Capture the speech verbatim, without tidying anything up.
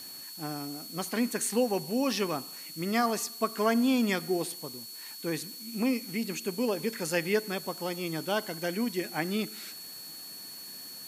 на страницах Слова Божьего менялось поклонение Господу. То есть мы видим, что было ветхозаветное поклонение, да, когда люди, они